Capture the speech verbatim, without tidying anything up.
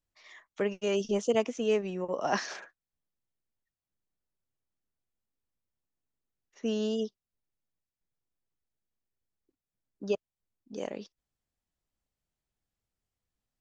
porque dije, ¿será que sigue vivo? Sí, Ye- Jerry.